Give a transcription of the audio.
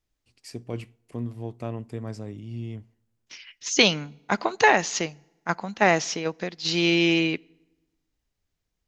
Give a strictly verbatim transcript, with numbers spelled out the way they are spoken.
O que que você pode, quando voltar, não ter mais aí? Sim, acontece. Acontece. Eu perdi.